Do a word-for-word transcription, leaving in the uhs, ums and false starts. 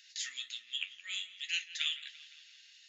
through the Monroe, Middletown,